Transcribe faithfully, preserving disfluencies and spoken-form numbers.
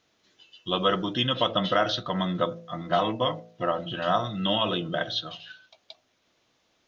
La barbotina pot emprar-se com en galba, però en general no a la inversa.